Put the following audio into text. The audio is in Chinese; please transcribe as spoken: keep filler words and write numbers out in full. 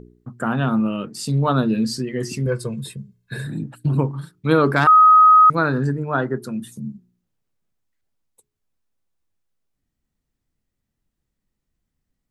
感染了新冠的人是一个新的种群，不，没有感染新冠的人是另外一个种群。